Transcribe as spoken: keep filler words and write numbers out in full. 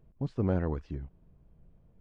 What's the matter with you?